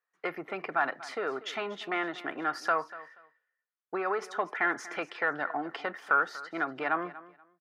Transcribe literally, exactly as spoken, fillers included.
if you think about it too, change management, you know, so we always told parents to take care of their own kid first, you know, get them